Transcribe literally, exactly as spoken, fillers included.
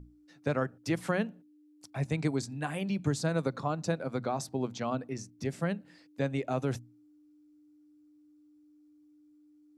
that are different. I think it was ninety percent of the content of the Gospel of John is different than the other